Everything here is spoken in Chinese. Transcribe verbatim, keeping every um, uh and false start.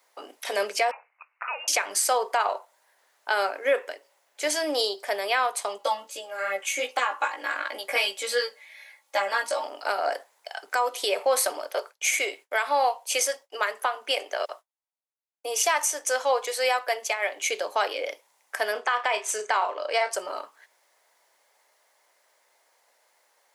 嗯，可能比较享受到呃日本，就是你可能要从东京啊去大阪啊，你可以就是打那种呃高铁或什么的去，然后其实蛮方便的。你下次之后就是要跟家人去的话，也可能大概知道了要怎么